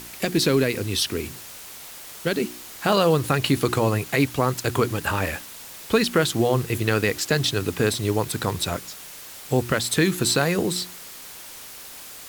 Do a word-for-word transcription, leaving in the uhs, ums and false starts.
episode eight on your screen. Ready? Hello and thank you for calling A-Plant Equipment Hire. Please press one if you know the extension of the person you want to contact, or press two for sales,